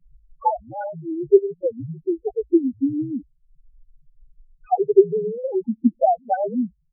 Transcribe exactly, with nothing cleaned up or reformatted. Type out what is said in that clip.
ก่อนหน้านี้จะเป็นผลที่เป็นปกติดีใครจะไปดูที่คิดแบบนั้น